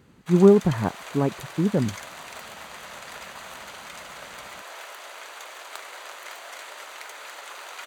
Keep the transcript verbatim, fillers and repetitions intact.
You will perhaps like to see them.